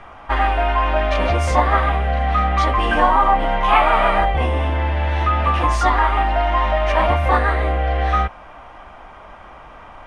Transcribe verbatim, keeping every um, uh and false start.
To decide to be all we can be. Look inside, try to find